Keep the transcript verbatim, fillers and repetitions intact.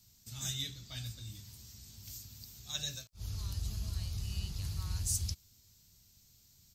हाँ ये पाइनएप्पल ये आ जाए।